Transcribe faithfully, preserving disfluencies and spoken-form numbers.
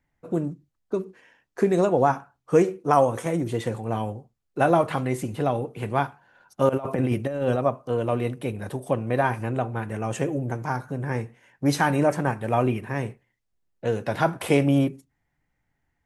คุณก็คือหนึ่งแล้วบอกว่าเฮ้ยเราอะแค่อยู่เฉยๆของเรา แล้วเราทำในสิ่งที่เราเห็นว่าเออเราเป็นลีดเดอร์แล้วแบบเออเราเรียนเก่งแต่ทุกคนไม่ได้งั้นเรามาเดี๋ยวเราช่วยอุ้มทั้งภาคขึ้นให้วิชานี้เราถนัดเดี๋ยวเราลีดให้เออแต่ถ้าเคมี